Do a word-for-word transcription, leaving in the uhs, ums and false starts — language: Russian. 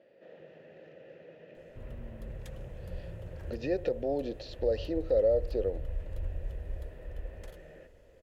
Где-то будет с плохим характером.